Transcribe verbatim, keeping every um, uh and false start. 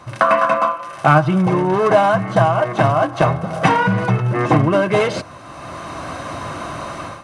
A signora, ciao ciao ciao, sulla che